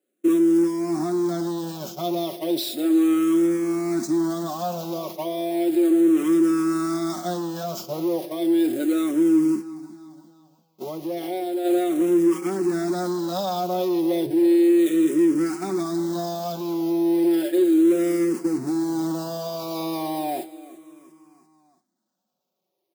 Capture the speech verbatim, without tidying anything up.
الله الذي خلق السماوات والأرض قادر على أن يخلق مثلهم وجعل لهم أجلا لا ريب فيه فأبى الظالمون إلا كفورا.